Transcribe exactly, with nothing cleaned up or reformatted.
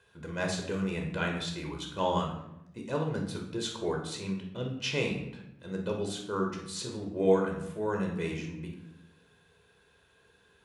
The Macedonian dynasty was gone. The elements of discord seemed unchained, and the double scourge of civil war and foreign invasion began.